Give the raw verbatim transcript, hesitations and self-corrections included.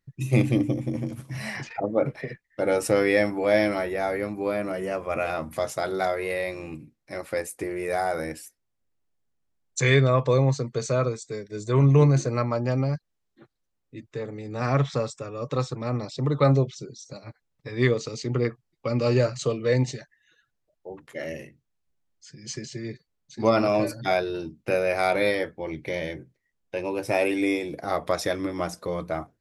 Ah, pero, pero eso bien bueno allá, bien bueno allá para pasarla bien en festividades. Sí, no, podemos empezar este, desde un lunes en la mañana y terminar pues, hasta la otra semana, siempre y cuando, pues, está, te digo, o sea, siempre y cuando haya solvencia. Ok. Sí, sí, sí, sí, no, Bueno, acá. Oscar, te dejaré porque tengo que salir a pasear mi mascota.